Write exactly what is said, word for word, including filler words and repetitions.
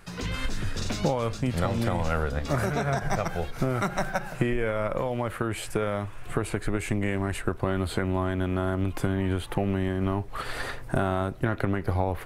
Well, he told me. Don't tell him everything. Couple. Uh, he, uh, oh, my first uh, first exhibition game, actually, we're playing the same line in Edmonton. He just told me, you know, uh, you're not going to make the Hall of